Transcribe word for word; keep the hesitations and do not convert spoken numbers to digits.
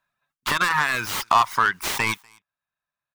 Jenna has offered Saint